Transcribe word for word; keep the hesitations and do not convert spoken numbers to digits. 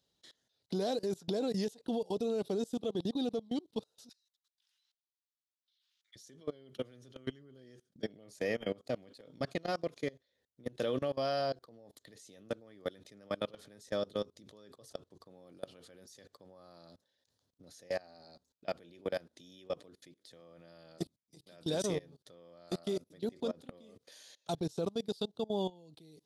Claro, es claro, y esa es como otra referencia a otra película también, pues. Sí, pues es otra referencia a otra película y es- de- no sé, me gusta mucho. Más que nada porque mientras uno va como creciendo, como igual entiende más la referencia a otro tipo de cosas, pues como las referencias como a, no sé, a la película antigua, Pulp Fiction, a, Es que a claro, trescientos, es a que yo encuentro veinticuatro. que a pesar de que son como que